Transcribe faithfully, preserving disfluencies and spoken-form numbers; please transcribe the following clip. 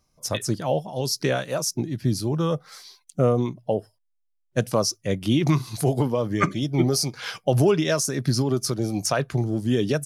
Es hat sich auch aus der ersten Episode ähm, auch etwas ergeben, worüber wir reden müssen. Obwohl die erste Episode zu diesem Zeitpunkt, wo wir jetzt